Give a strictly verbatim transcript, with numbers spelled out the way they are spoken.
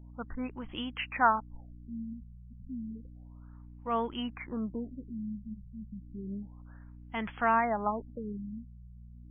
Repeat with each chop. Roll each in big and fry a light brown.